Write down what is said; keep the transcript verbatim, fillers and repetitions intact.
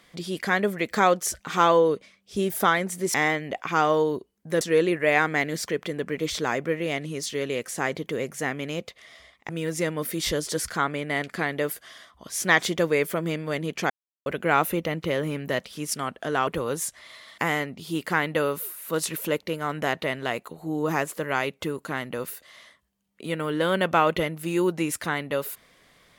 He kind of recounts how he finds this and how the really rare manuscript in the British Library, and he's really excited to examine it. Museum officials just come in and kind of snatch it away from him when he tries to photograph it and tell him that he's not allowed to. And he kind of was reflecting on that and like who has the right to kind of, you know, learn about and view these kind of